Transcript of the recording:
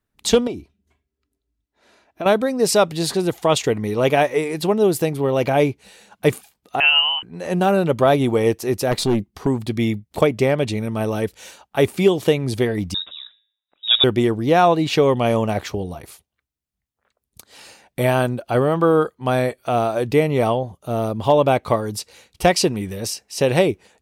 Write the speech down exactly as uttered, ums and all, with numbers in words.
to me. And I bring this up just because it frustrated me. Like I, it's one of those things where like I, I, I and not in a braggy way. It's, it's actually proved to be quite damaging in my life. I feel things very deep. Whether it be a reality show or my own actual life. And I remember my, uh, Danielle, um, Hollaback Cards texted me this, said, "Hey,